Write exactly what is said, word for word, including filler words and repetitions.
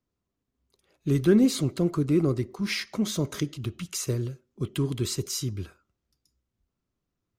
Les données sont encodées dans des couches concentriques de pixels autour de cette cible.